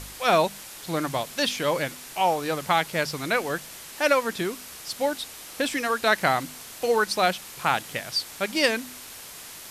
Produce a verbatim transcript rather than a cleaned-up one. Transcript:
Well, to learn about this show and all the other podcasts on the network, head over to sportshistorynetwork.com forward slash podcasts. Again,